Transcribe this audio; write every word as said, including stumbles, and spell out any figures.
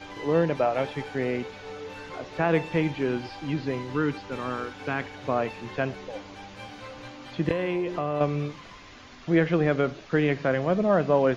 learn about how to create uh, static pages using roots that are backed by Contentful. Today, um, we actually have a pretty exciting webinar. As always,